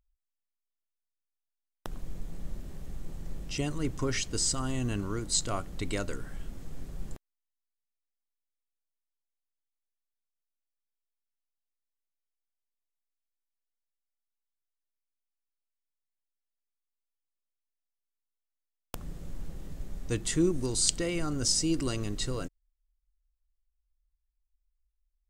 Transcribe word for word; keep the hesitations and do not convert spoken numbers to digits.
Gently push the scion and rootstock together. The tube will stay on the seedling until it